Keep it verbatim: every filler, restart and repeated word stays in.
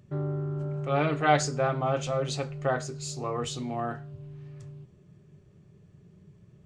But I haven't practiced it that much. I would just have to practice it slower some more.